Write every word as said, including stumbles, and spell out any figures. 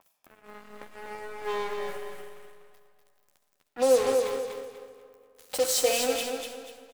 Move to change